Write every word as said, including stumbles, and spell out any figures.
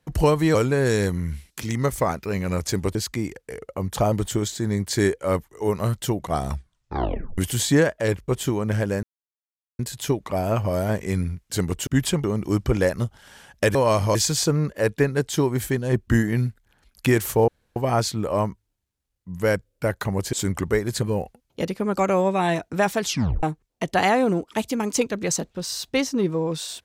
Nu prøver vi at holde øh, klimaforandringerne og temperatur ske øh, om temperaturstigning til op under to grader. Hvis du siger, at temperaturen er halvanden til to grader højere end temperatur, bytemperaturen ude på landet, er det, det så sådan, at den natur, vi finder i byen, giver et forvarsel om, hvad der kommer til at globale temperatur? Ja, det kan man godt overveje. I hvert fald, at der er jo nogle rigtig mange ting, der bliver sat på spidsen i vores